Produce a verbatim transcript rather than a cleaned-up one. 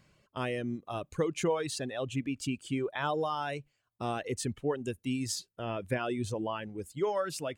I am uh, pro-choice and L G B T Q ally. Uh, it's important that these uh, values align with yours. Like,